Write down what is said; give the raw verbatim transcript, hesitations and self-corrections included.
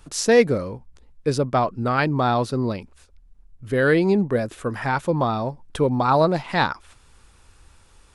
Sago is about nine miles in length, varying in breadth from half a mile to a mile and a half.